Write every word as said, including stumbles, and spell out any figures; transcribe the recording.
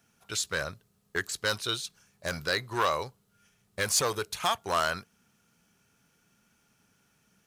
to spend, expenses, and they grow. And so the top line